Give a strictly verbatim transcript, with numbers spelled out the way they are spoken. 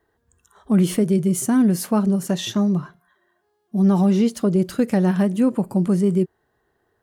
On lui fait des dessins le soir dans sa chambre. On enregistre des trucs à la radio pour composer des